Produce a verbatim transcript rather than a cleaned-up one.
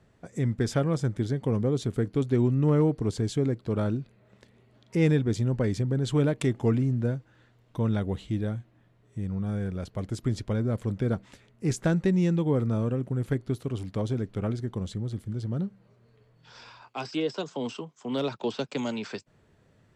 empezaron a sentirse en Colombia los efectos de un nuevo proceso electoral en el vecino país, en Venezuela, que colinda con La Guajira, en una de las partes principales de la frontera. ¿Están teniendo, gobernador, algún efecto estos resultados electorales que conocimos el fin de semana? Así es, Alfonso. Fue una de las cosas que manifestó